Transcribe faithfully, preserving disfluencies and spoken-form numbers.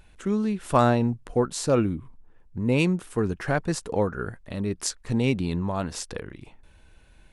Truly fine Port Salut, named for the Trappist order and its Canadian monastery.